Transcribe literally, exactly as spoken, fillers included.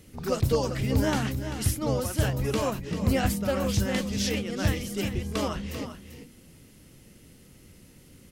Глоток вина и снова за перо. Неосторожное движение, на везде пятно.